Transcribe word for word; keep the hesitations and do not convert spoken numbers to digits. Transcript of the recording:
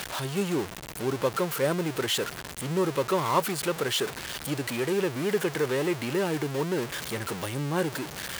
ஐயோ, ஒரு பக்கம் ஃபேமிலி பிரஷர், இன்னொரு பக்கம் ஆபீஸ்ல பிரஷர். இதுக்கு இடையில வீடு கட்டுற வேலை டிலே ஆயிடுமோன்னு எனக்கு பயமா இருக்கு.